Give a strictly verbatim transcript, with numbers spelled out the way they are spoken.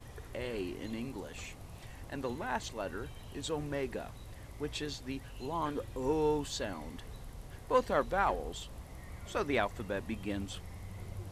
A in English. And the last letter is omega, which is the long O sound. Both are vowels, so the alphabet begins